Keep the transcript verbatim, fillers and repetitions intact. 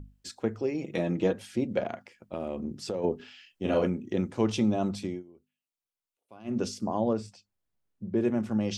quickly and get feedback. Um, so, you know, in, in coaching them to find the smallest bit of information